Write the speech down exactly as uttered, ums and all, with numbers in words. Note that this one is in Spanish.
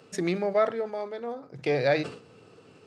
ese mismo barrio más o menos, que hay